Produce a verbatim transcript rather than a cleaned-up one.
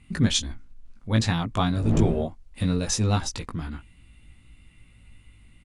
The Commissioner went out by another door in a less elastic manner.